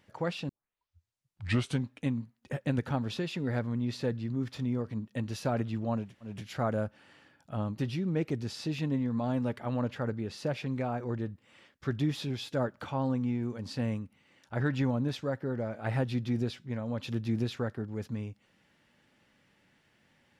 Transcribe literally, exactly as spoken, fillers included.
question, just in in in the conversation we were having when you said you moved to New York and, and decided you wanted wanted to try to, um, did you make a decision in your mind like I want to try to be a session guy, or did producers start calling you and saying, I heard you on this record, I, I had you do this, you know, I want you to do this record with me?